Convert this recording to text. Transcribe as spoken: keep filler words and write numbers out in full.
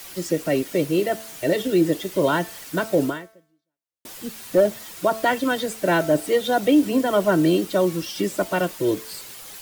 José Faí Ferreira, ela é juíza titular na comarca de Itã. Boa tarde, magistrada. Seja bem-vinda novamente ao Justiça para Todos.